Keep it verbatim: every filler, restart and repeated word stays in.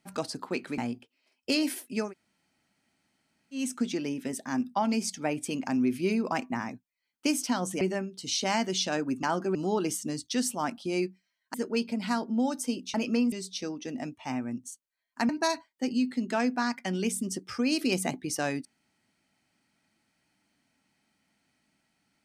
I've got a quick remake. If you're, please could you leave us an honest rating and review right now? This tells the algorithm to share the show with more listeners just like you, so that we can help more teachers, and it means as children and parents. And remember that you can go back and listen to previous episodes